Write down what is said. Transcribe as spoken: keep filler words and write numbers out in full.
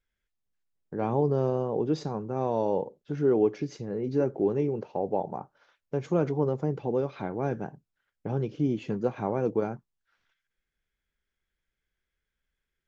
然后呢，我就想到，就是我之前一直在国内用淘宝嘛，但出来之后呢，发现淘宝有海外版，然后你可以选择海外的国家。